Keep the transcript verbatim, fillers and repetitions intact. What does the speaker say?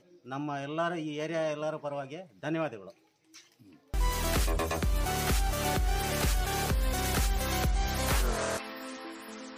ನಮ್ಮ ಎಲ್ಲರ ಈ ಏರಿಯಾ ಎಲ್ಲರ ಪರವಾಗಿ ಧನ್ಯವಾದಗಳು.